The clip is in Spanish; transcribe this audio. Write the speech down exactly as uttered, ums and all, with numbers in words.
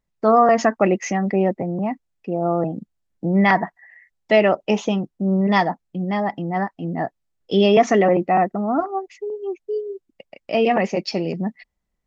Toda esa colección que yo tenía quedó en nada, pero es en nada, en nada, en nada, en nada. Y ella solo gritaba como, oh, sí, sí. Ella me decía Chelis, ¿no?